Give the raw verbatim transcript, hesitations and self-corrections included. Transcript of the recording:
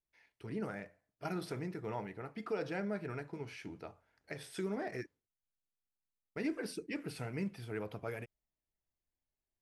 Torino è paradossalmente economica, è una piccola gemma che non è conosciuta. E secondo me, è- ma io, perso- io personalmente sono arrivato a pagare.